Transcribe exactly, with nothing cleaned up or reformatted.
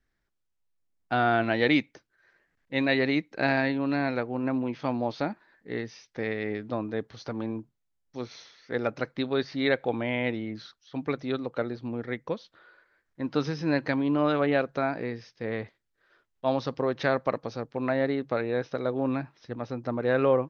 a Nayarit. En Nayarit hay una laguna muy famosa, este, donde pues también, pues el atractivo es ir a comer y s- son platillos locales muy ricos. Entonces en el camino de Vallarta, este, vamos a aprovechar para pasar por Nayarit, para ir a esta laguna, se llama Santa María del Oro.